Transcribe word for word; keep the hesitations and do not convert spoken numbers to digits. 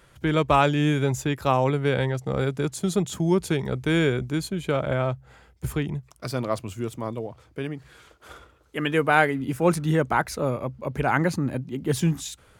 spiller bare lige den sikre aflevering og sådan noget. Jeg, jeg synes sådan ture ting, og det, det synes jeg er befriende. Altså en Rasmus Wirtz med andre ord. Benjamin? Jamen det er jo bare, i forhold til de her backs og, og, og Peter Ankersen, at jeg, jeg synes,